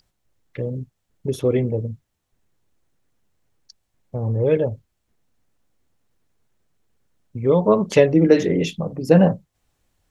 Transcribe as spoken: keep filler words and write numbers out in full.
Ben bir sorayım dedim. Yani öyle. Yok oğlum kendi bileceği iş var. Bize ne?